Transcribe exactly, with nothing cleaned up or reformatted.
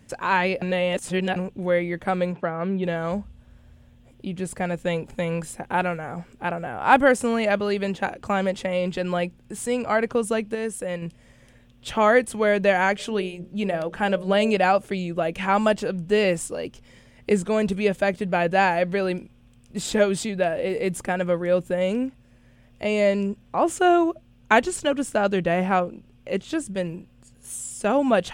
I understand where you're coming from, you know. You just kind of think things, I don't know. I don't know. I personally, I believe in ch- climate change, and like seeing articles like this and charts where they're actually, you know, kind of laying it out for you, like how much of this like is going to be affected by that. It really shows you that it, it's kind of a real thing. And also, I just noticed the other day how it's just been so much